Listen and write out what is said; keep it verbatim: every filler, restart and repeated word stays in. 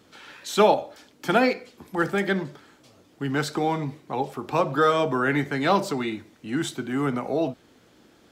So tonight we're thinking we miss going out for pub grub or anything else that we used to do in the old